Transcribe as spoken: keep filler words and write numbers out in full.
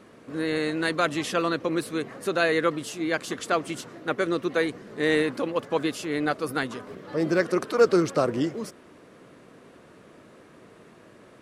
Najbardziej szalone pomysły, co dalej robić, jak się kształcić. Na pewno tutaj tą odpowiedź na to znajdzie. Pani dyrektor, które to już targi?